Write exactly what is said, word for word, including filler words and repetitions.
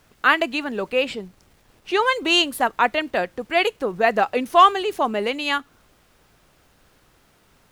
and a given location. Human beings have attempted to predict the weather informally for millennia.